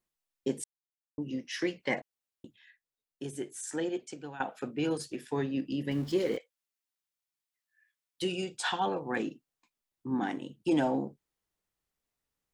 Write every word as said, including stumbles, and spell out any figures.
it's who you treat that. Is it slated to go out for bills before you even get it? Do you tolerate money? You know,